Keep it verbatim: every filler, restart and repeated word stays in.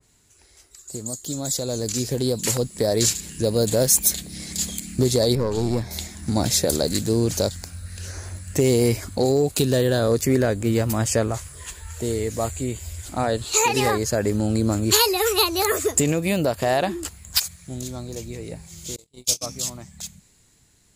ते मक्की माशाल्लाह लगी खड़ी है, बहुत प्यारी ज़बरदस्त बिजाई हो गई है माशाल्लाह जी दूर तक। ते ओ किला जड़ा ओह च भी लग गई है माशाल्लाह। ते बाकी आज है साड़ी मूंगी मांगी तीनों की हुंदा खैर मूंगी मांगी लगी हुई है। ते ठीक है बाकी हुण